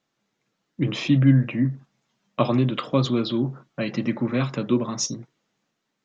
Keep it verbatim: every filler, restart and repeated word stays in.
Une fibule du ornée de trois oiseaux a été découverte à Dobrinci.